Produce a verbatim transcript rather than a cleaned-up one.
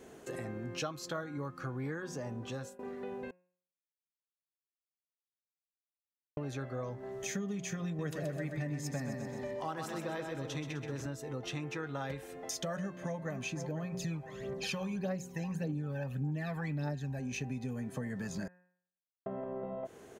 and jumpstart your careers and just is your girl. Truly, truly worth, worth every, every penny spent. spent. Honestly, guys, it'll change your business. It'll change your life. Start her program. She's going to show you guys things that you have never imagined that you should be doing for your business.